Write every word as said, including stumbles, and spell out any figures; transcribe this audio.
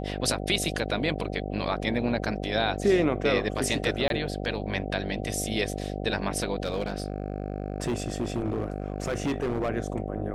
o sea, física también, porque no atienden una cantidad sí, no, claro, de, de pacientes diarios, pero mentalmente sí es de las más agotadoras. Sí, sí, sí, sin duda. O sea, sí tengo varios compañeros